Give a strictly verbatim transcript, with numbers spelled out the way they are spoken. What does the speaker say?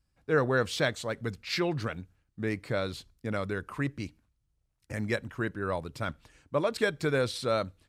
They're aware of sex like with children because, you know, they're creepy and getting creepier all the time. But let's get to this uh,